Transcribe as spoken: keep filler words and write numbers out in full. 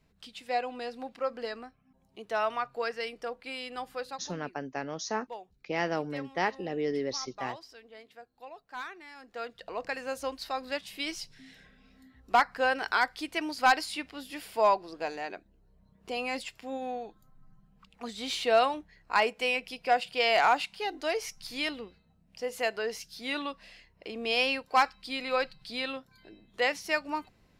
que tiveram o mesmo problema. Então é uma coisa então que não foi só zona pantanosa Bom, que ha de aumentar um, a biodiversidade. Uma balsa onde a gente vai colocar, né? Então a localização dos fogos de artifício. Bacana. Aqui temos vários tipos de fogos, galera. Tem tipo os de chão. Aí tem aqui que eu acho que é, acho que é dois quilos. Não sei se é dois quilos e meio, quatro quilos e oito quilos. Deve ser alguma